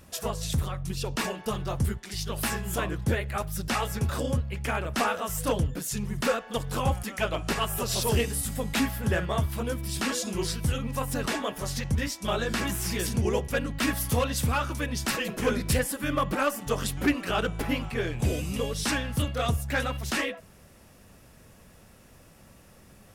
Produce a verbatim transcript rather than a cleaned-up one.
Was, ich frag mich, ob Kontern da wirklich noch Sinn macht. Seine Backups sind asynchron, egal, da war er Stone. Bisschen Reverb noch drauf, Digga, dann passt das schon. Was redest du vom Kiffen, Lämmer? Vernünftig mischen, nuschelst irgendwas herum, man versteht nicht mal ein bisschen. Ist in Urlaub, wenn du kiffst, toll, ich fahre, wenn ich trinke. Politesse will mal blasen, doch ich bin gerade pinkeln. Rumnuscheln, so dass keiner versteht.